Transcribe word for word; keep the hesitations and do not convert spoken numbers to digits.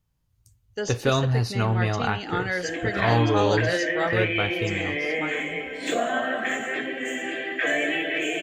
The, the film has no male Martini actors, with all roles played by females.